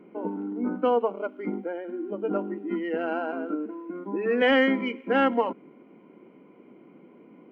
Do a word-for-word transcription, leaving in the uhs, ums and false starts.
Todos repiten lo del oficial. Le guisamos